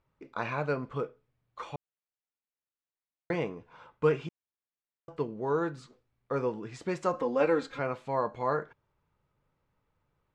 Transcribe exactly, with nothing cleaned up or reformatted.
I have him put car ring, but he the words or the he spaced out the letters kind of far apart.